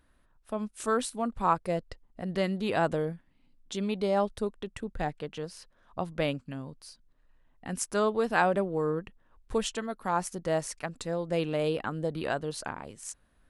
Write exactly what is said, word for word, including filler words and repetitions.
From first one pocket and then the other, Jimmie Dale took the two packages of banknotes, and still without a word, pushed them across the desk until they lay under the other's eyes.